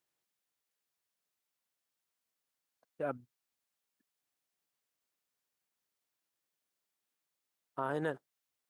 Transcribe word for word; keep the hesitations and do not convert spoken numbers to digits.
Ya aynen.